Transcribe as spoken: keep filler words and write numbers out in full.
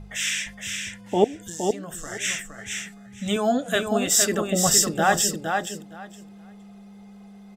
ou Zenofresh. Lyon é conhecida como a cidade